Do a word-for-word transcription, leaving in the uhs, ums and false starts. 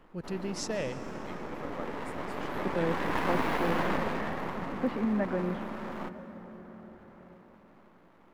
What did he say? Coś innego niż